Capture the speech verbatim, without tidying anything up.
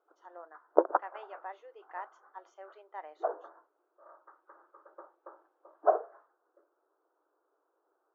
Barcelona, que veia perjudicats els seus interessos.